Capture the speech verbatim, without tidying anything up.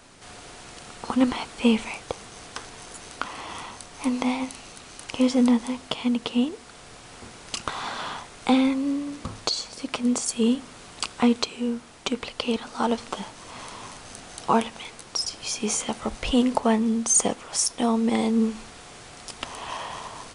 One of my favorite. And then here's another candy cane. And as you can see, I do duplicate a lot of the ornaments. You see several pink ones, several snowmen.